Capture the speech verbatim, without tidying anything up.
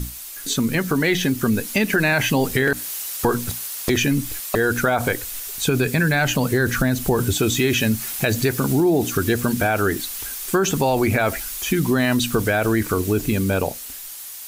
some information from the International Air Transport Association air traffic. So the International Air Transport Association has different rules for different batteries. First of all, we have two grams per battery for lithium metal.